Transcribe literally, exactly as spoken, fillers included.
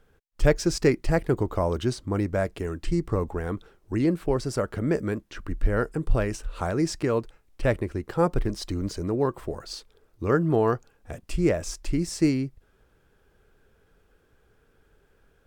Texas State Technical College's Money-Back Guarantee Program reinforces our commitment to prepare and place highly skilled, technically competent students in the workforce. Learn more at T S T C